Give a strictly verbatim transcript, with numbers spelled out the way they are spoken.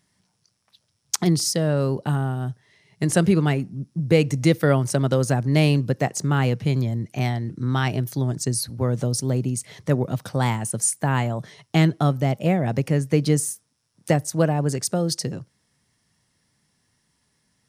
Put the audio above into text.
And so, uh, and some people might beg to differ on some of those I've named, but that's my opinion. And my influences were those ladies that were of class, of style, and of that era, because they just, that's what I was exposed to.